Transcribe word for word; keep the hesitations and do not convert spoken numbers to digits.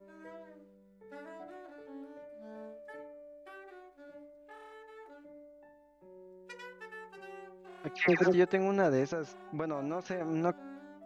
Aquí yo tengo una de esas. Bueno, no sé, no